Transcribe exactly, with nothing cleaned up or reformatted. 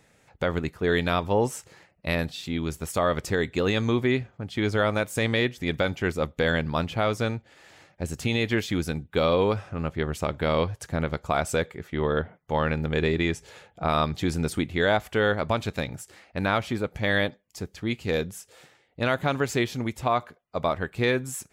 Beverly Cleary novels. And she was the star of a Terry Gilliam movie when she was around that same age, The Adventures of Baron Munchausen. As a teenager, she was in Go. I don't know if you ever saw Go. It's kind of a classic if you were born in the mid-eighties. Um, she was in The Sweet Hereafter, a bunch of things. And now she's a parent to three kids. In our conversation, we talk about her kids